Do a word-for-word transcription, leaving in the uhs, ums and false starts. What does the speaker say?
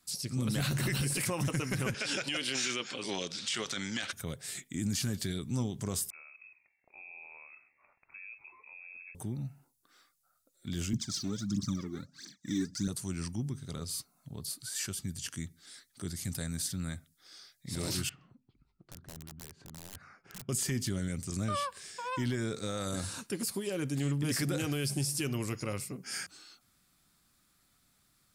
Стекло мягкое. Стекловато белое. Не очень безопасно. Вот, чего-то мягкого. И начинаете, ну, просто... Лежите, смотрите друг на друга. И ты отводишь губы как раз, вот еще с ниточкой какой-то хентайной слюны. И говоришь... Такая влюбляйся в меня. Вот все эти моменты, знаешь. Или... Э... Так схуяли ты не влюбляйся когда... в меня, но я с ней стены уже крашу.